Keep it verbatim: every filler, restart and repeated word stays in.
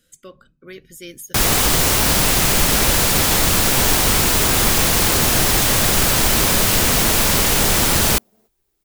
This book represents the